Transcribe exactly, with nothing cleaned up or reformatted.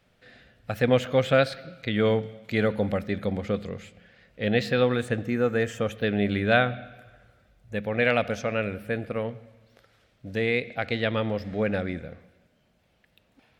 Hacemos cosas que yo quiero compartir con vosotros, en ese doble sentido de sostenibilidad, de poner a la persona en el centro de a qué llamamos buena vida.